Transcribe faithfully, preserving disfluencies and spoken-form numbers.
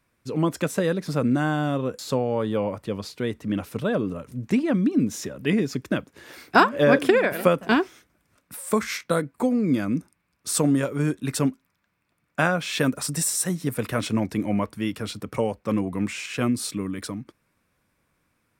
Om man ska säga liksom så här, när sa jag att jag var straight till mina föräldrar? Det minns jag, det är så knäppt. Ja, ah, vad kul. För att ah. första gången som jag liksom erkände, alltså det säger väl kanske någonting om att vi kanske inte pratar nog om känslor liksom.